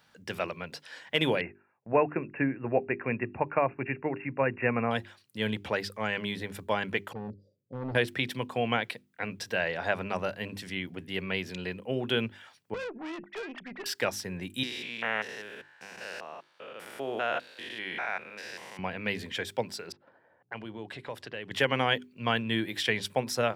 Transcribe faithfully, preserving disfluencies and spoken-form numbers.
development. Anyway, welcome to the What Bitcoin Did podcast, which is brought to you by Gemini, the only place I am using for buying Bitcoin. I'm host Peter McCormack, and today I have another interview with the amazing Lyn Alden, where we're going to be discussing the e- my amazing show sponsors. And we will kick off today with Gemini, my new exchange sponsor.